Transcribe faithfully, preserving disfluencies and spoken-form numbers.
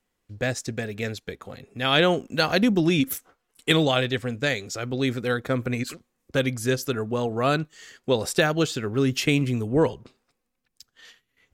best to bet against Bitcoin. Now, I don't, now I do believe in a lot of different things. I believe that there are companies that exist that are well run, well established, that are really changing the world.